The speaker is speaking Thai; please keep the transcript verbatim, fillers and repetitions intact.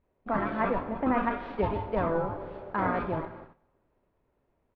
ก่อนนะคะเดี๋ยวไม่เป็นไรค่ะเดี๋ยวเดี๋ยวอ่าเดี๋ยว